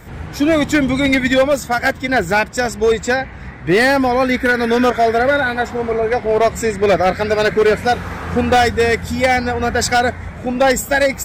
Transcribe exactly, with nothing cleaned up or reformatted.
Shuning uchun bugungi videomiz faqatgina zapchast bo'yicha bemalol ekranda nomer qoldiraman. Ana shu nomerlarga qo'ng'iroq qilsangiz bo'ladi. Arqanda mana ko'ryapsizlar, Hyundai, Kia, undan tashqari Hyundai Starex